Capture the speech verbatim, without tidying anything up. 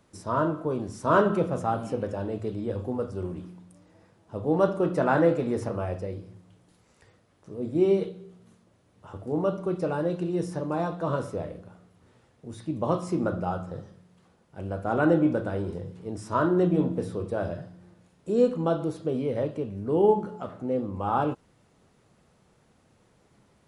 इंसान को इंसान के फसाद से बचाने के लिए हुकूमत ज़रूरी है, हुकूमत को चलाने के लिए सरमाया चाहिए। तो ये हुकूमत को चलाने के लिए सरमाया कहाँ से आएगा? उसकी बहुत सी मद्दात हैं, अल्लाह ताला ने भी बताई हैं, इंसान ने भी उन पर सोचा है। एक मद उसमें यह है कि लोग अपने माल